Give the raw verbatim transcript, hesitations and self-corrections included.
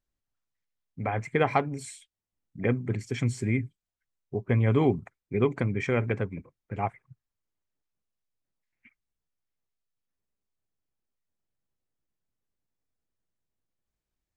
بعد كده حدث، جاب بلاي ستيشن ثري، وكان يا دوب يا دوب كان بيشغل جاتا في بالعافيه.